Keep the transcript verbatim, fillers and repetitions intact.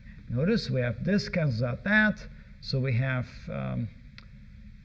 Notice we have this cancels out that, so we have um,